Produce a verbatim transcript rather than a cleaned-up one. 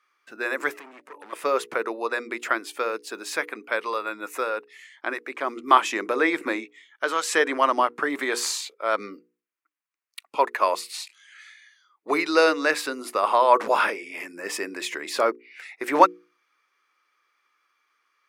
So then everything you put on the first pedal will then be transferred to the second pedal and then the third, and it becomes mushy. And believe me, as I said in one of my previous um, podcasts, we learn lessons the hard way in this industry. So if you want